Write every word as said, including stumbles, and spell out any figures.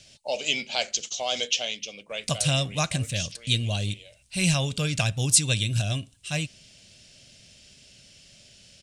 Doctor Wackenfeld 認為氣候對大堡礁嘅影響係